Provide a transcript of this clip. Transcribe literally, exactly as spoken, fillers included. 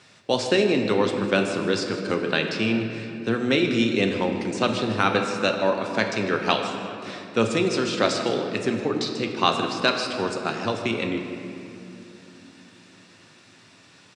While staying indoors prevents the risk of COVID nineteen, there may be in-home consumption habits that are affecting your health. Though things are stressful, it's important to take positive steps towards a healthy and